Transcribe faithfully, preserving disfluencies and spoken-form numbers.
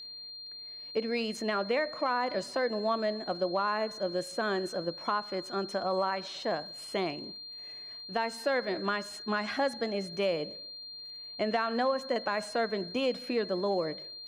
It reads, "Now there cried a certain woman of the wives of the sons of the prophets unto Elisha, saying, Thy servant, my, my husband is dead, and thou knowest that thy servant did fear the Lord,